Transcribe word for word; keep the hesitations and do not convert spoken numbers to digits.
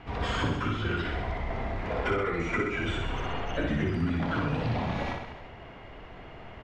Focus it. Turn stretches, and you can really go.